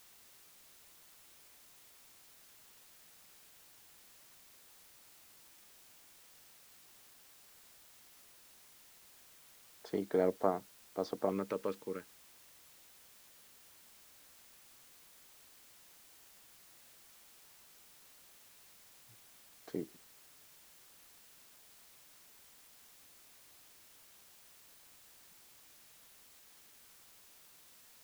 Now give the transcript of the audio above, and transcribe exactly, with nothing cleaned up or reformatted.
Sí, claro, pa pasó por una etapa oscura. Sí,